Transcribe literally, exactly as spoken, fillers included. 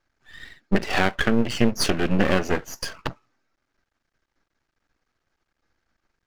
mit herkömmlichem Zylinder ersetzt.